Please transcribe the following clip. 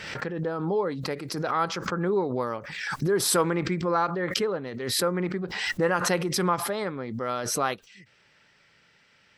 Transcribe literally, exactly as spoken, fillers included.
I could have done more. You take it to the entrepreneur world. There's so many people out there killing it. There's so many people. Then I take it to my family, bro. It's like,